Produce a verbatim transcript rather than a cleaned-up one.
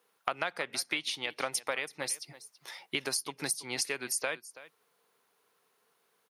Однако обеспечение транспарентности и доступности не следует ставить